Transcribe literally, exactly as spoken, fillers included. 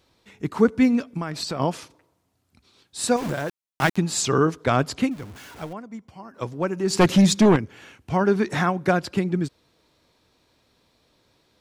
equipping myself so that I can serve God's kingdom. I want to be part of what it is that He's doing, part of it, how God's kingdom is